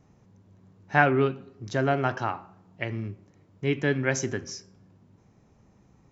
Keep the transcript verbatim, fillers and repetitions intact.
Haig Road Jalan Lekar and Nathan Residences